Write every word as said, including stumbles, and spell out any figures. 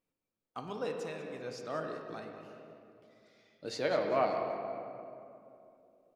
I'm gonna let Taz get us started. Like, let's see, I got a lot.